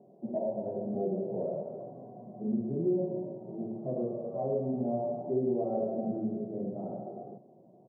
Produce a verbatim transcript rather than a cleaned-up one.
In this video, we'll cover how we now stabilize and breathe at the same time.